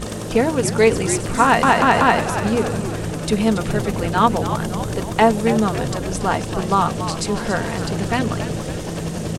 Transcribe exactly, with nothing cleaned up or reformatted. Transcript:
Pierre was greatly surprised, you, to him a perfectly novel one, that every moment of his life belonged to her and to the family.